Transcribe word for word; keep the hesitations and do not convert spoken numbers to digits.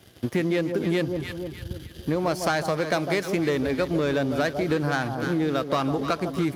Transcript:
thiên nhiên tự nhiên. Nếu mà sai so với cam kết xin đền lại gấp mười lần giá trị đơn hàng cũng như là toàn bộ các cái chi